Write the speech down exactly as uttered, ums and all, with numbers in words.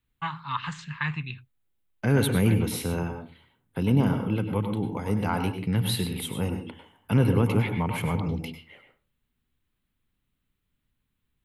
احسن حياتي بيها. ايوه يا اسماعيل، بس آه، خليني اقول لك برضو واعد عليك نفس السؤال. انا دلوقتي واحد ما اعرفش ميعاد موتي.